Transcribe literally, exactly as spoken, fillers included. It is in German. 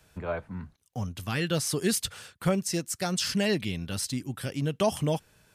greifen. Und weil das so ist, könnte es jetzt ganz schnell gehen, dass die Ukraine doch noch